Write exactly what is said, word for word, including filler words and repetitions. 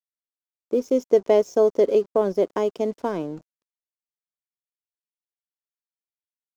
This is the best salted egg prawns that I can find.